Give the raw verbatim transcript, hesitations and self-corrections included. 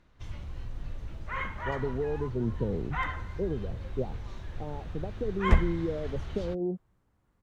While the world is in change. There we go. Yeah. Uh, so that's going to be the, uh, the song